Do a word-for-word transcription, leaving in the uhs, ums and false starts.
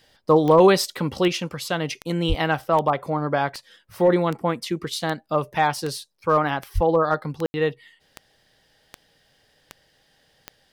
The lowest completion percentage in the N F L by cornerbacks, forty-one point two percent of passes thrown at Fuller are completed.